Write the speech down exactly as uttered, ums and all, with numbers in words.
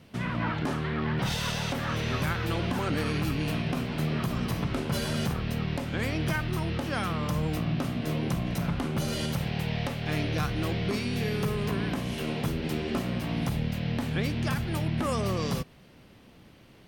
Got no money, ain't got no job, ain't got no beer, ain't got no drugs.